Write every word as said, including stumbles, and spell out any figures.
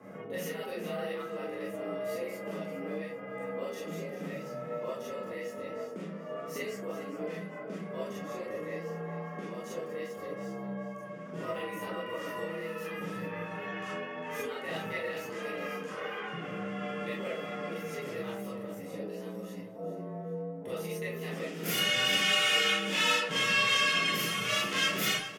Deseo y madre bajo el teléfono seis cuatro nueve, ocho siete tres, ocho tres tres. seis cuatro nueve, ocho siete tres, ocho tres tres. Organizado por los jóvenes de San José. Es una terapia de las mujeres. Recuerda, dieciséis de marzo, procesión de San José. Tu asistencia cuenta.